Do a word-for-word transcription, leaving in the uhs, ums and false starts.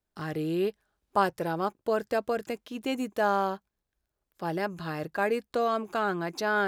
आरे, पात्रांवाक परत्या परतें कितें दिता? फाल्यां भायर काडीत तो आमकां हांगाच्यान.